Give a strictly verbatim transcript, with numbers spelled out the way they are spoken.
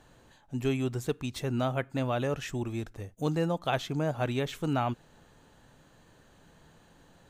जो युद्ध से पीछे न हटने वाले और शूरवीर थे। उन दिनों काशी में हर्यश्व नाम